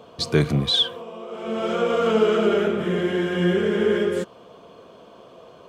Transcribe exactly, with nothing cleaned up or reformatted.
της τέχνης.